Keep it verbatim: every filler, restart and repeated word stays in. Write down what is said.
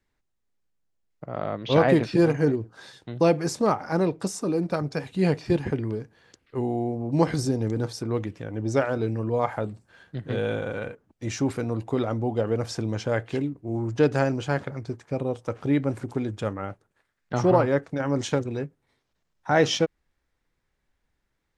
آه مش اوكي، عارف كثير بصراحة. حلو. مم. طيب اسمع، انا القصة اللي انت عم تحكيها كثير حلوة ومحزنة بنفس الوقت، يعني بزعل انه الواحد مهم. آه يشوف انه الكل عم بوقع بنفس المشاكل، وجد هاي المشاكل عم تتكرر تقريبا في كل الجامعات. شو اها. رأيك نعمل شغلة؟ هاي الشغلة